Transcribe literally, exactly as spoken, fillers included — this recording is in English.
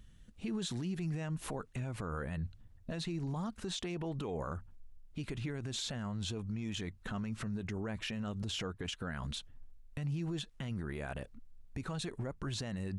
He was leaving them forever, and as he locked the stable door, he could hear the sounds of music coming from the direction of the circus grounds, and he was angry at it, because it represented